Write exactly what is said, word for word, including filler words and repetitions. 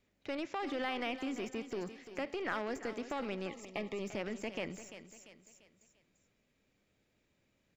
twenty-fourth of July nineteen sixty-two, thirteen hours thirty-four minutes and twenty-seven seconds.